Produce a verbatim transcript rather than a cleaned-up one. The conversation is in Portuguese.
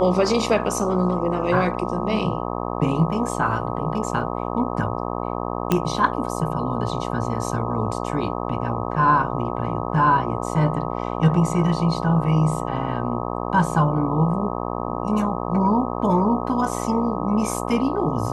novo. A gente vai passar o ano novo em Nova York também? Bem pensado, bem pensado. Então, e já que você falou da gente fazer essa road trip, pegar um carro, ir pra Utah e etcétera, eu pensei da gente talvez é, passar o ano novo em algum ponto assim misterioso.